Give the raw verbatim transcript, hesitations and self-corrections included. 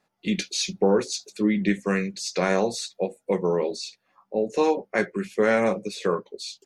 It supports three different styles of overalls, although I prefer the circles.